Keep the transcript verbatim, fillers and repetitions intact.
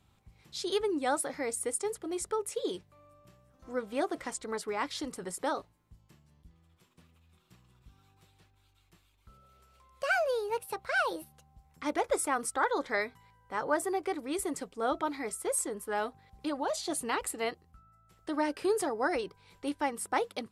She even yells at her assistants when they spill tea. Reveal the customer's reaction to the spill. Dolly looks surprised. I bet the sound startled her. That wasn't a good reason to blow up on her assistants, though. It was just an accident. The raccoons are worried. They find Spike and